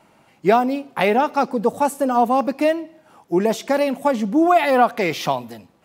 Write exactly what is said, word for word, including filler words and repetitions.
يعني عێراقا ku dixwastin ava bikin û leşkerên xwe ji bo wê Iraqê şandin.